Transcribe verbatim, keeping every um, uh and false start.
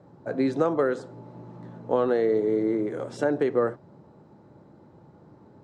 these numbers on a sandpaper